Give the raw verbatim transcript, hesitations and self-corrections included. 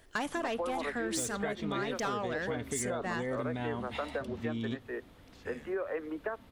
I thought I'd get her some of my dollar so that...